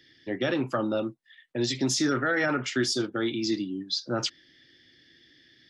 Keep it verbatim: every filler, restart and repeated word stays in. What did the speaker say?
you're getting from them. And as you can see, they're very unobtrusive, very easy to use. And that's